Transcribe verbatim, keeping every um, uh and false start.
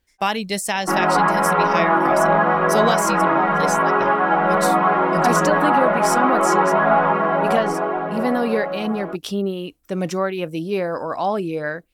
body dissatisfaction tends to be higher across the year. So less seasonal places like that. Which I still think it would be somewhat seasonal because even though you're in your bikini the majority of the year or all year,